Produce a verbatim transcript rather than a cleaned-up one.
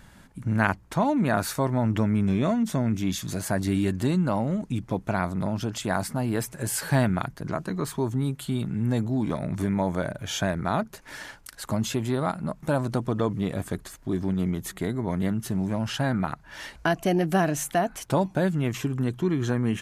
Natomiast formą dominującą dziś, w zasadzie jedyną i poprawną, rzecz jasna, jest schemat. Dlatego słowniki negują wymowę schemat. Skąd się wzięła? No, prawdopodobnie efekt wpływu niemieckiego, bo Niemcy mówią Schema. A ten warsztat? To pewnie wśród niektórych rzemieślników